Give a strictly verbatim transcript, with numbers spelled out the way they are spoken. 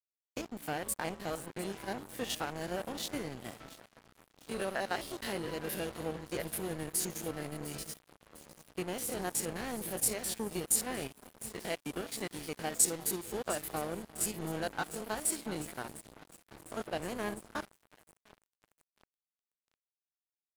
ebenfalls tausend Milligramm für Schwangere und Stillende. Jedoch erreichen Teile der Bevölkerung die empfohlenen Zufuhrmengen nicht. Gemäß der Nationalen Verkehrsstudie zwei beträgt die durchschnittliche Calciumzufuhr bei Frauen siebenhundertachtunddreißig Milligramm und bei Männern